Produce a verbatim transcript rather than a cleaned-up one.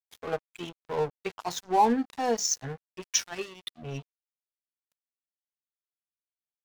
full of people because one person betrayed me.